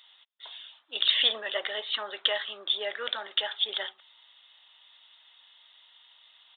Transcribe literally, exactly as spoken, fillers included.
Il filme l'agression de Karim Diallo dans le quartier latin.